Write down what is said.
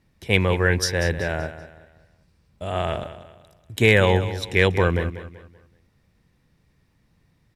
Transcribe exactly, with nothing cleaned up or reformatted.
came over and said, uh, uh, Gail, Gail Berman,